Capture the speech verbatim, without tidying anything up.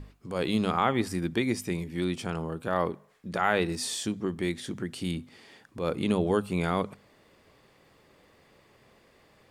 But, you know, obviously the biggest thing, if you're really trying to work out, diet is super big, super key. But, you know, working out,